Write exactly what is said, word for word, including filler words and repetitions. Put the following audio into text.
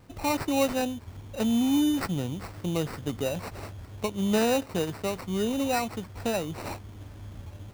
The party was an amusement for most of the guests, but Mirko felt really out of place.